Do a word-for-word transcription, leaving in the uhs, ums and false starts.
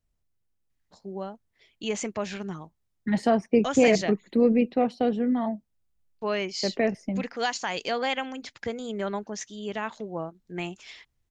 rua, ia sempre ao jornal. Mas sabes o que é Ou que é? seja, Porque tu habituaste ao jornal. Isso é pois, péssimo. porque lá está, ele era muito pequenino, eu não conseguia ir à rua, né?